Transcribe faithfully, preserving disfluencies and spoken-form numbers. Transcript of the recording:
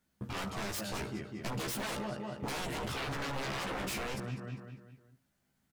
podcast queue. And guess what? I had it covered on your country.